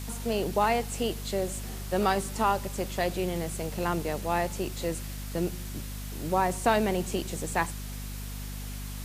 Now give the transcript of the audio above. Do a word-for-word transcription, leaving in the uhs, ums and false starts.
Ask me, why are teachers the most targeted trade unionists in Colombia? Why are teachers the, why are so many teachers assassinated?